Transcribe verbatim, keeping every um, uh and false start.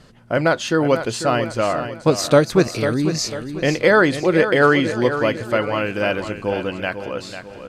I'm not sure I'm what not the sure signs what are. Signs well, it starts with well, Aries. Starts with Aries. And Aries, what would Aries, Aries look Aries like if I wanted that as a golden necklace? necklace?